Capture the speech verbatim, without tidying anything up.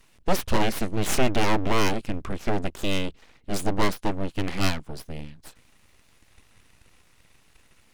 This place, if we see Del Blake and procure the key, is the best that we can have, was the answer.